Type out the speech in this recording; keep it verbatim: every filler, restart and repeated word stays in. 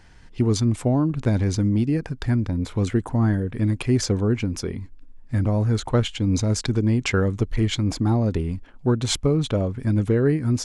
He was informed that his immediate attendance was required in a case of urgency, and all his questions as to the nature of the patient's malady were disposed of in a very